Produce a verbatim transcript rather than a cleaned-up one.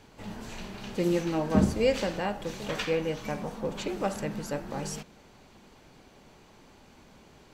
дневного света, да, от ультрафиолетовых лучей вас обезопасит.